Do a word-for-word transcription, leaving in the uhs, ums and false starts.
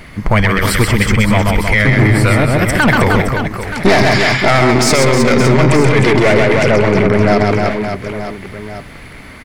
The point that we're switching between multiple characters, so that's, that's kind of cool. Yeah, um, so the, the one thing that I did right that I wanted to bring up